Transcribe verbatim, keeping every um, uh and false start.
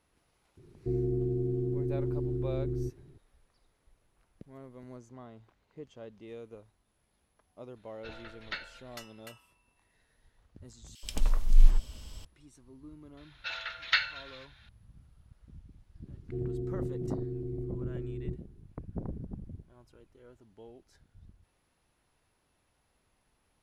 Worked out a couple bugs. One of them was my hitch idea. The other bar I was using wasn't strong enough. This is just a piece of aluminum, hollow. It was perfect for what I needed. Now it's right there with a bolt.